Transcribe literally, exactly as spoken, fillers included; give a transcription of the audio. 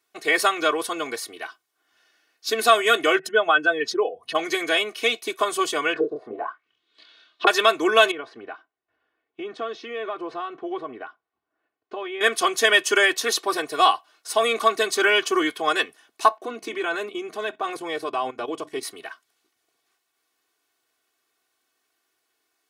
대상자로 선정됐습니다. 심사위원 열두 명 만장일치로 경쟁자인 케이티 컨소시엄을 제쳤습니다. 하지만 논란이 일었습니다. 인천시의회가 조사한 보고서입니다. 더 이엔엠 전체 매출의 칠십 퍼센트가 성인 컨텐츠를 주로 유통하는 팝콘티비라는 인터넷 방송에서 나온다고 적혀 있습니다.